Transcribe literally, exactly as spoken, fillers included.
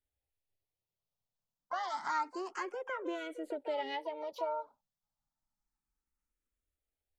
Bueno, aquí, aquí también se superan hace mucho.